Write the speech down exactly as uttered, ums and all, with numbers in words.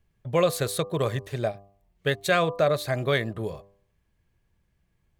କେବଳ ଶେଷକୁ ରହିଥିଲା, ପେଚା ଓ ତା'ର ସାଙ୍ଗ ଏଣ୍ଡୁଅ ।